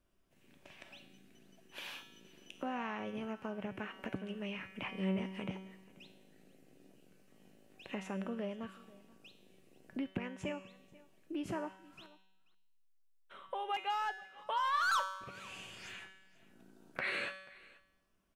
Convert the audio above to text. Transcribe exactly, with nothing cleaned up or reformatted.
Wah, ini level berapa? empat puluh lima ya. Udah gak ada, gak ada. Perasaanku gak enak. Di pensil. Bisa loh. Oh my god. Oh!